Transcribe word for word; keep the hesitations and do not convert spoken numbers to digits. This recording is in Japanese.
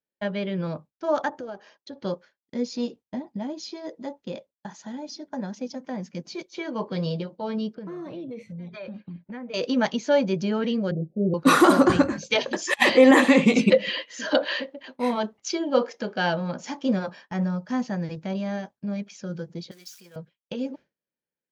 食べるのと、あとはちょっと、私、ん、来週だっけ、あ、再来週かな、忘れちゃったんですけど、ちゅ中国に旅行に行くのああ、で、いいですね。うなんでんうん。なんで、今急いでデュオリンゴで中国語を勉強してまして、偉い。そう、もう中国とか、もうさっきのあの、カンさんのイタリアのエピソードと一緒ですけど、英語